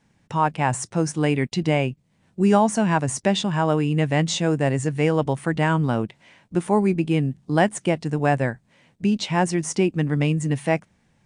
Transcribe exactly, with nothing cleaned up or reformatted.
podcasts post later today. We also have a special Halloween event show that is available for download. Before we begin, let's get to the weather. Beach hazard statement remains in effect.